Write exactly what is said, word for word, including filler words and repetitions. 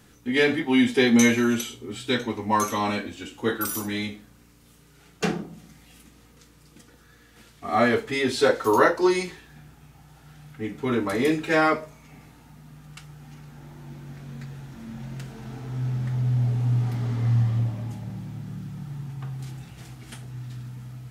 Again, people use tape measures. Stick with a mark on it. It's just quicker for me. My I F P is set correctly. I need to put in my end cap.